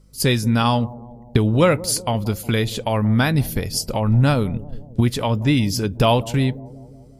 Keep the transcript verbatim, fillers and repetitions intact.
says now, the works of the flesh are manifest, are known, which are these: adultery,